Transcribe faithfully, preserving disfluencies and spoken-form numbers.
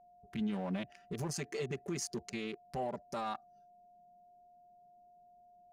opinione, e forse ed è questo che porta